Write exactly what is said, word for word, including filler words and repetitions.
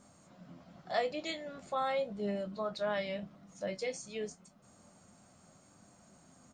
I didn't find the blow dryer, so I just used